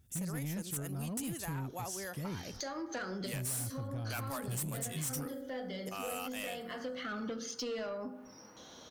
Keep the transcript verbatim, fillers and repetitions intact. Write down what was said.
considerations, and we do that while we're high. Dumbfounded. Yes, that part is much is true. Uh, and as a pound of steel.